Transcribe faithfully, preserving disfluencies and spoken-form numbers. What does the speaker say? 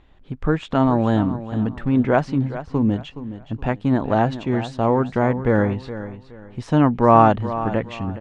He perched on a limb, and between dressing his plumage and pecking at last year's sour-dried berries, he sent abroad his prediction.